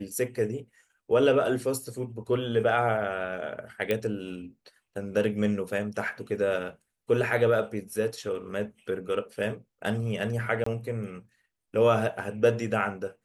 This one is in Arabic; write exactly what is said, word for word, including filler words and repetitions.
السكه دي، ولا بقى الفاست فود بكل بقى حاجات اللي تندرج منه، فاهم، تحته كده كل حاجه بقى، بيتزات شاورمات برجر، فاهم، انهي انهي حاجه ممكن اللي هو ه- هتبدي ده عن ده؟